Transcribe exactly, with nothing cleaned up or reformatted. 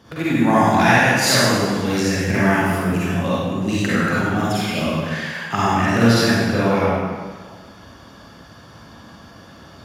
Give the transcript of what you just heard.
Don't get me wrong, I had several employees that had been around for, you know, a week or a couple months or so, um, and those tend to go out